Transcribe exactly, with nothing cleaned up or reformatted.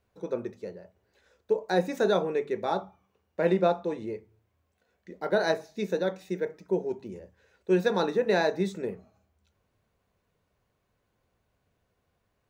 उसको दंडित किया जाए। तो ऐसी सज़ा होने के बाद पहली बात तो ये कि अगर ऐसी सज़ा किसी व्यक्ति को होती है, तो जैसे मान लीजिए न्यायाधीश ने